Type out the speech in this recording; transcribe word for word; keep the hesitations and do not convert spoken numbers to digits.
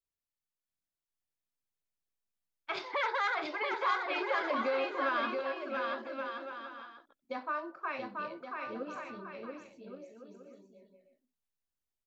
你不能唱悲伤的歌是吧？是吧？是吧？要欢快一点，流行，流行，流行。